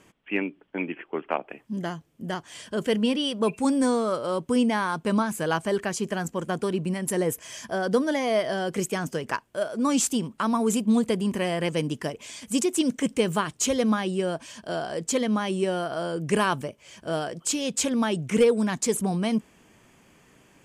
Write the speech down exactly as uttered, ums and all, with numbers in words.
fiind în dificultate. Da, da. Fermierii pun pâinea pe masă, la fel ca și transportatorii, bineînțeles. Domnule Cristian Stoica, noi știm, am auzit multe dintre revendicări. Ziceți-mi câteva, cele mai, cele mai grave. Ce e cel mai greu în acest moment?